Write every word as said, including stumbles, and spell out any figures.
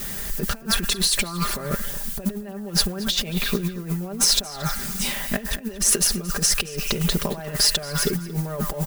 The clouds were too strong for it, but in them was one chink revealing one star, and through this the smoke escaped into the light of stars innumerable.